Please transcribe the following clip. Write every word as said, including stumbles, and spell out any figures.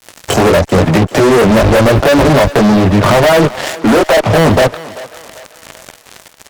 trouver la pièce d'été, Myriam El Khomri, en féministe du travail, le patron